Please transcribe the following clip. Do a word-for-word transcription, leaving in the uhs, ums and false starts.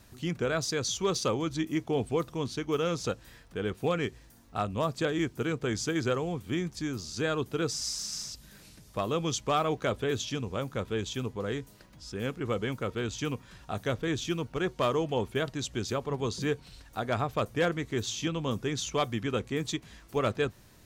O que interessa é a sua saúde e conforto com segurança. Telefone, anote aí, trinta e seis zero um, vinte zero três. Falamos para o Café Estino. Vai um Café Estino por aí? Sempre vai bem um Café Estino. A Café Estino preparou uma oferta especial para você. A garrafa térmica Estino mantém sua bebida quente por até